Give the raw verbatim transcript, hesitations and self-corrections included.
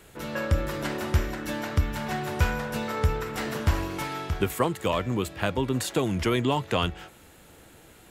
The front garden was pebbled and stoned during lockdown,